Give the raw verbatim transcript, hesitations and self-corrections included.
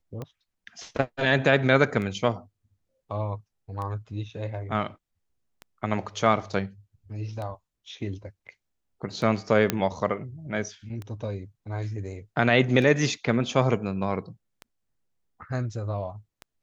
شفت؟ استنى، يعني انت عيد ميلادك كان من شهر؟ اه، وما عملتليش اي حاجه. آه. انا ما كنتش اعرف. طيب. ماليش دعوه، شيلتك. كل سنه وانت طيب مؤخرا، انا اسف. انت طيب، انا عايز هديه. انا عيد ميلادي ش- كمان شهر من النهارده. هنسى طبعا.